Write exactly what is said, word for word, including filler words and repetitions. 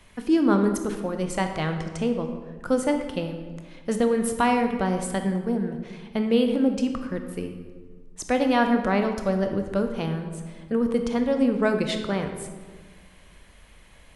A few moments before they sat down to table, Cosette came, as though inspired by a sudden whim, and made him a deep curtsy. Spreading out her bridal toilet with both hands, and with a tenderly roguish glance,